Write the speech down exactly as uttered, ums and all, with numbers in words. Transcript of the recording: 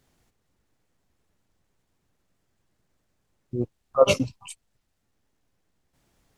Ah, je